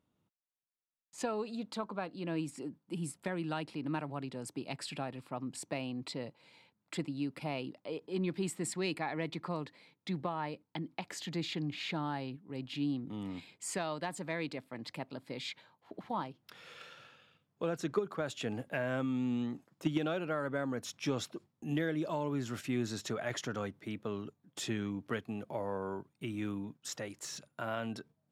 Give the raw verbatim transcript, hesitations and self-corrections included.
So you talk about, you know, he's he's very likely, no matter what he does, be extradited from Spain to to the U K. In your piece this week, I read you called Dubai an extradition-shy regime. Mm. So that's a very different kettle of fish. Why? Well, that's a good question. Um, the United Arab Emirates just nearly always refuses to extradite people to Britain or E U states. And